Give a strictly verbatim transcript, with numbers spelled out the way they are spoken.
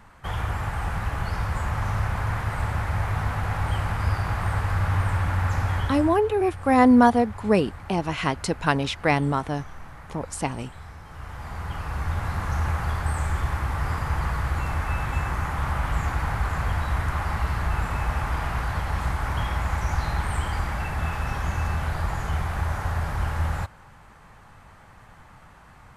I wonder if Grandmother Great ever had to punish Grandmother, thought Sally.